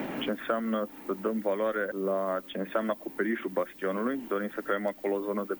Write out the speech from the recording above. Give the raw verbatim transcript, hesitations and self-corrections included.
ce înseamnă să dăm valoare la ce înseamnă acoperișul bastionului. Dorim să creăm acolo o zonă de